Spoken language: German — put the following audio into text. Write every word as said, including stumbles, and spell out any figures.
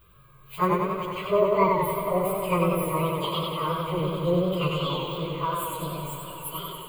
Von Oktober bis Ostern sollte etwa auch mit Winterreifen ausgerüstet sein.